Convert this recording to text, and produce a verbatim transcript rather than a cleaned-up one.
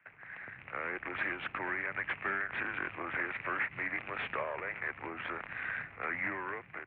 Uh, it was his Korean experiences. It was his first meeting with Stalin. It was uh, uh, Europe. It